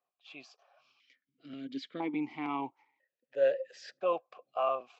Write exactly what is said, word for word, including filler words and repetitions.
She's uh, describing how the scope of